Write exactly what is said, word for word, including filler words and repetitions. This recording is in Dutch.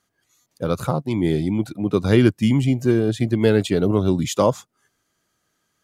Ja, dat gaat niet meer. Je moet, moet dat hele team zien te, zien te managen en ook nog heel die staf.